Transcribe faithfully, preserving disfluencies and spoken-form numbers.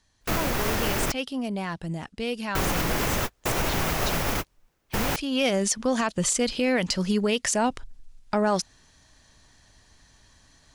Probably he is taking a nap in that big house of his, said Georgie. And if he is, we'll have to sit here until he wakes up, or else